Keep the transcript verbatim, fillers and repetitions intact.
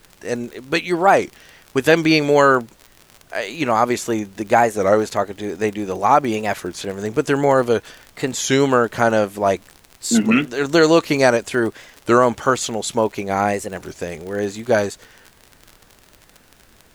and but you're right. With them being more, uh, you know, obviously the guys that I was talking to, they do the lobbying efforts and everything, but they're more of a consumer kind of like, mm-hmm. they're, they're looking at it through their own personal smoking eyes and everything. Whereas you guys,